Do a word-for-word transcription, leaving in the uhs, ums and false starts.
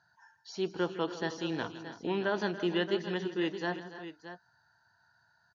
Ciprofloxacina, un dels antibiòtics més utilitzats.